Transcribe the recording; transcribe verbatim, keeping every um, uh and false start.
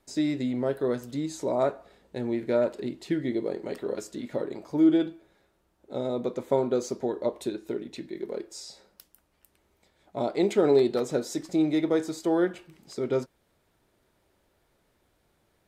See the micro S D slot, and we've got a two gigabyte micro S D card included, uh, but the phone does support up to thirty-two gigabytes. Uh, internally, it does have sixteen gigabytes of storage, so it does